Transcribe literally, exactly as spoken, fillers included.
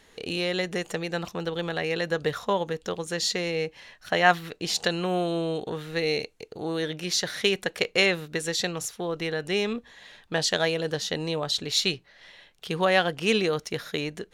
ילד, תמיד אנחנו מדברים על הילד הבכור, בתור זה שחייו השתנו, והוא הרגיש הכי את הכאב בזה שנוספו עוד ילדים, מאשר הילד השני או השלישי. כי הוא היה רגיל להיות יחיד,